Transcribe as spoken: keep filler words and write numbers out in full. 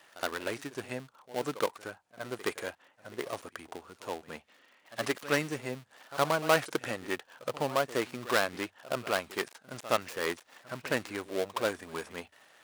I related to him what the doctor and the vicar and the other people had told me, and explained to him how my life depended upon my taking brandy and blankets and sunshades and plenty of warm clothing with me,